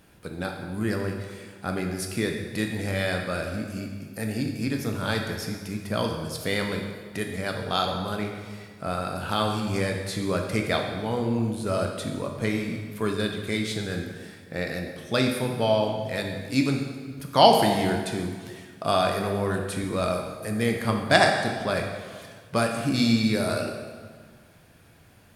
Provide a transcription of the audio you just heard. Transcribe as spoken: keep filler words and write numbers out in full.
but not really. I mean, this kid didn't have, uh, he, he and he, he doesn't hide this. He, he tells them his family didn't have a lot of money, uh, how he had to uh, take out loans uh, to uh, pay for his education and, and play football, and even took off a year or two uh, in order to, uh, and then come back to play. But he, uh,